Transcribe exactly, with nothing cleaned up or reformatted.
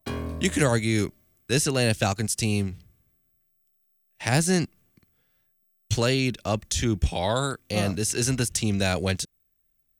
you could argue this Atlanta Falcons team hasn't played up to par, and huh. this isn't this team that went